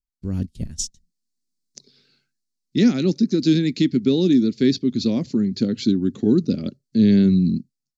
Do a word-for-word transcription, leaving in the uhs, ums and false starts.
broadcast? Yeah, I don't think that there's any capability that Facebook is offering to actually record that. And